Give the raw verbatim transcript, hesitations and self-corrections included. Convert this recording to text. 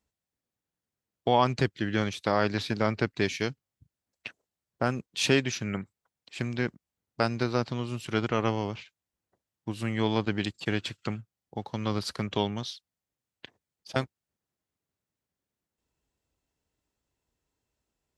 O Antepli biliyorsun işte ailesiyle Antep'te yaşıyor. Ben şey düşündüm. Şimdi bende zaten uzun süredir araba var. Uzun yolla da bir iki kere çıktım. O konuda da sıkıntı olmaz. Sen